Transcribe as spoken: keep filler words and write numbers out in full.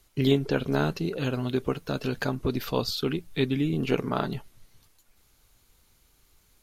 Gli internati erano deportati al campo di Fossoli e di lì in Germania.